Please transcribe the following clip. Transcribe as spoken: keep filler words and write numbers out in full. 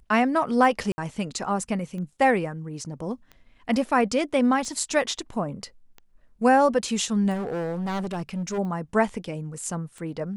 I am not likely, I think, to ask anything very unreasonable, and if I did, they might have stretched a point. Well, but you shall know all, now that I can draw my breath again with some freedom.